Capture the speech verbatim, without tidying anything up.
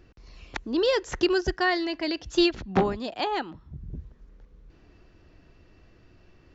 Немецкий музыкальный коллектив Boney M.